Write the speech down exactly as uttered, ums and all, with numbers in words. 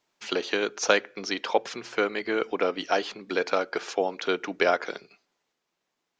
Fläche zeigten sie tropfenförmige oder wie Eichenblätter geformte Tuberkeln.